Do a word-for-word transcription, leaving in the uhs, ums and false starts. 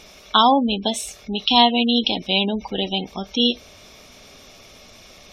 އައު މިބަސް މިކައިވެނީގެ ބޭނުން ކުރެވެން އޮތީ